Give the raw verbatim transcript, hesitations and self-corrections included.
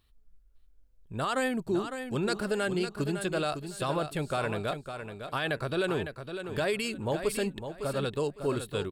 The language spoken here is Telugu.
నారాయణ్కు ఉన్న కథనాన్ని కుదించగల సామర్థ్యం కారణంగా ఆయన కథలను గైడీ మౌపస్సంట్ కథలతో పోలుస్తారు.